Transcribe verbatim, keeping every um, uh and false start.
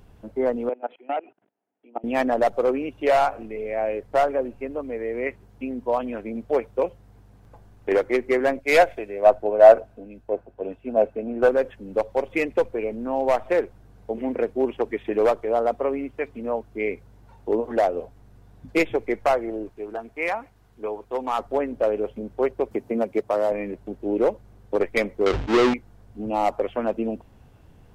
a nivel nacional, y mañana la provincia le salga diciendo me debes cinco años de impuestos, pero aquel que blanquea se le va a cobrar un impuesto por encima de cien mil dólares, un dos por ciento, pero no va a ser como un recurso que se lo va a quedar la provincia, sino que, por un lado, eso que pague el que blanquea, lo toma a cuenta de los impuestos que tenga que pagar en el futuro. Por ejemplo, si hoy una persona tiene un